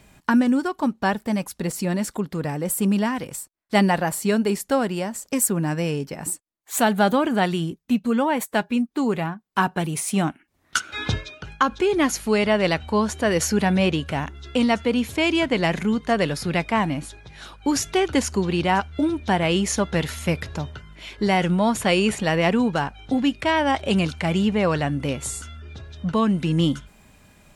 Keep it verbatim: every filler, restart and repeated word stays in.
A menudo comparten expresiones culturales similares. La narración de historias es una de ellas. Salvador Dalí tituló a esta pintura Aparición. Apenas fuera de la costa de Sudamérica, en la periferia de la ruta de los huracanes, usted descubrirá un paraíso perfecto, la hermosa isla de Aruba, ubicada en el Caribe holandés. Bon Vini.